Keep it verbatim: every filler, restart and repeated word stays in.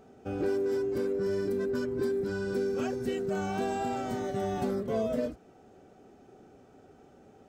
Marchitada por el